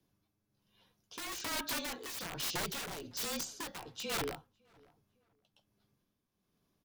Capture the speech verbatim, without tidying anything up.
听说这样一小时就累积四百句了。